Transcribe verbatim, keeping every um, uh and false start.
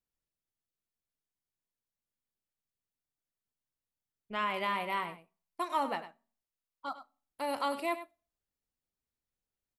ได้ได้ได้ต้องเอาแบบเอาเออเอาแค่